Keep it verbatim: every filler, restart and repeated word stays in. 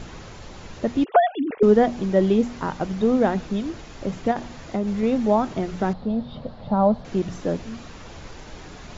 The people included in the list are Abdul Rahim Eskard, Andrew Wong and Franklin Charles Gibson.